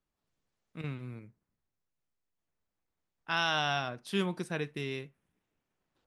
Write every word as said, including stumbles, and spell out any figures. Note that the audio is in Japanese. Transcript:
うんうん。ああ、注目されて。